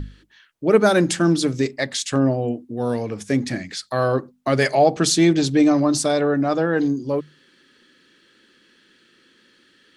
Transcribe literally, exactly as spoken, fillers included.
What about in terms of the external world of think tanks? Are are they all perceived as being on one side or another and low?